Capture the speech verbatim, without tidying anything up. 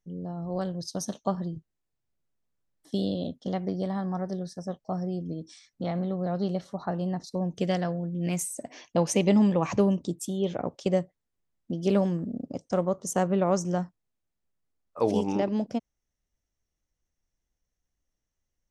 اللي هو الوسواس القهري. في كلاب بيجيلها المرض الوسواس القهري، بي- بيعملوا بيقعدوا يلفوا حوالين نفسهم كده لو الناس، لو سايبينهم لوحدهم كتير او كده، بيجيلهم اضطرابات بسبب العزلة. او في كلاب ممكن.